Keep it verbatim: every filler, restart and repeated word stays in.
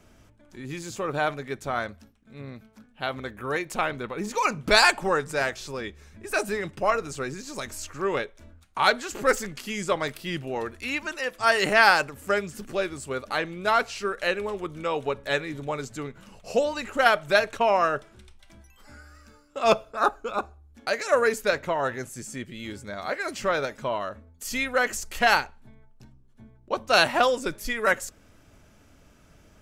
He's just sort of having a good time. Mm, having a great time there. But he's going backwards, actually. He's not taking part of this race. He's just like, screw it. I'm just pressing keys on my keyboard. Even if I had friends to play this with, I'm not sure anyone would know what anyone is doing. Holy crap, that car. I gotta race that car against these C P Us now. I gotta try that car. T-Rex cat. What the hell is a T-Rex?